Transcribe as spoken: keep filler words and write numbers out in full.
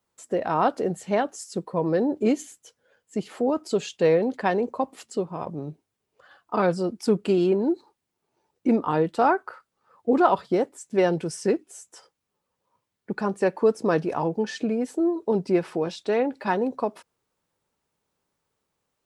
Art, ins Herz zu kommen, ist, sich vorzustellen, keinen Kopf zu haben. Also zu gehen im Alltag oder auch jetzt, während du sitzt. Du kannst ja kurz mal die Augen schließen und dir vorstellen, keinen Kopf